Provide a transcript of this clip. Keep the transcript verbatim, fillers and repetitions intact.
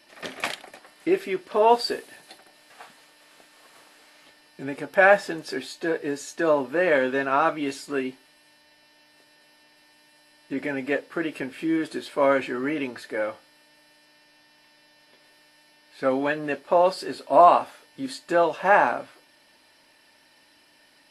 if you pulse it and the capacitance are st is still there, then obviously you're going to get pretty confused as far as your readings go. So when the pulse is off, you still have